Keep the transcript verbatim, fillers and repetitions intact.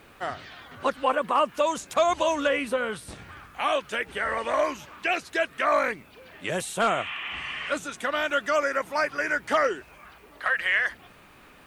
But what about those turbo lasers? I'll take care of those. Just get going. Yes, sir. This is Commander Gully to Flight Leader Kurt. Kurt here.